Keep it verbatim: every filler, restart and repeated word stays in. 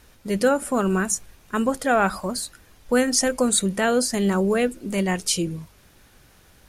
De todas formas, ambos trabajos pueden ser consultados en la web del archivo.